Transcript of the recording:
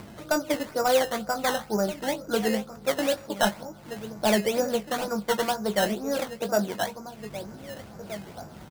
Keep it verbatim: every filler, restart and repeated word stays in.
importante que se vaya contando a la juventud lo que les costó tener su casa, para que ellos les tomen un poco más de cariño y respeto al detalle.